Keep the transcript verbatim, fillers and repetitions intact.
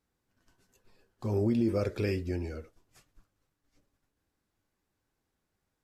Con Willie Barclay júnior